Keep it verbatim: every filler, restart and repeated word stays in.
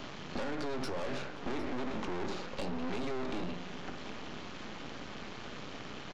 Narrowboat Drive, Redwood Grove, and Mayo Inn.